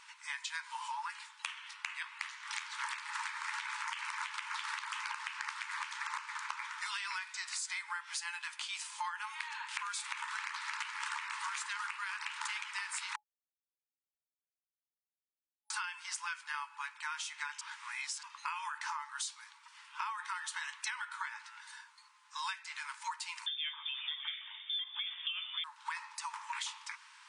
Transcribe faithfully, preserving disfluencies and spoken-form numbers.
Angent-aholic. Yep. Newly elected State Representative Keith Farnham, first, first Democrat to take that seat. Time he's left now, but gosh, you got to please. Our congressman, our congressman, a Democrat, elected in the fourteenth, went to Washington.